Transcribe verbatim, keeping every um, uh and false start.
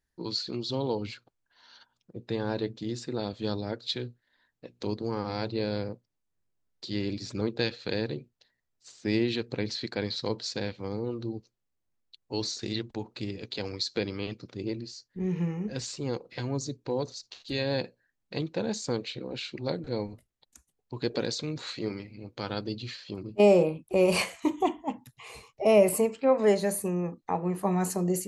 fosse um zoológico. Aí tem a área aqui, sei lá, a Via Láctea é toda uma área que eles não interferem, seja para eles ficarem só observando, ou seja porque aqui é um experimento deles. Uhum. Assim, é é umas hipóteses que é, é interessante, eu acho legal, porque parece um filme, uma parada aí de filme. É, é, é, sempre que eu vejo, assim, alguma informação desse